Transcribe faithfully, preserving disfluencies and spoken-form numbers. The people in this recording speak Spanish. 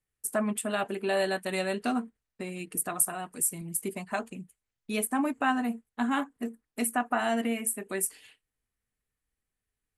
gusta mucho la película de la teoría del todo, de, que está basada pues en Stephen Hawking. Y está muy padre, ajá, e- está padre, este pues